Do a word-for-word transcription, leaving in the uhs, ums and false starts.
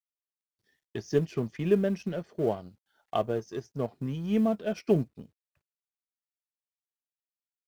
Es sind schon viele Menschen erfroren, aber es ist noch nie jemand erstunken.